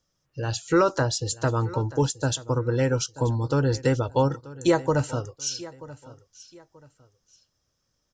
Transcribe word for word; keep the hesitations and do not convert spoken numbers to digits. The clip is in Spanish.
Las flotas estaban compuestas por veleros con motores de vapor y acorazados.